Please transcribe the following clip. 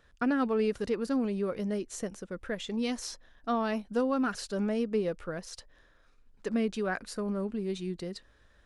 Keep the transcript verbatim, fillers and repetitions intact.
I now believe that it was only your innate sense of oppression, yes, I, though a master, may be oppressed, that made you act so nobly as you did.